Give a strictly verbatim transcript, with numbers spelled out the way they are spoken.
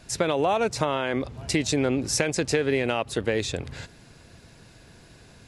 Spent a lot of time teaching them sensitivity and observation.